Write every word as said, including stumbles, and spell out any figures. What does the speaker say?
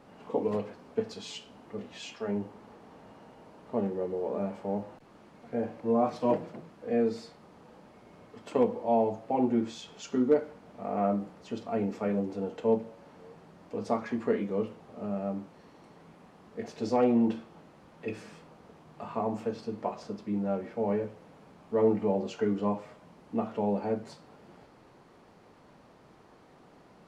A couple of bits of bloody string. Can't even remember what they're for. Okay, last up is a tub of Bondus screw grip. Um, it's just iron filings in a tub, but it's actually pretty good. Um, it's designed if a ham-fisted bastard's been there before you, rounded all the screws off, knocked all the heads.